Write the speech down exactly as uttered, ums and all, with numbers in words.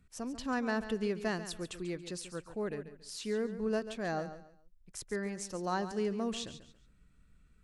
Sometime after the events which we have just recorded, Sieur Boulatruelle experienced a lively emotion.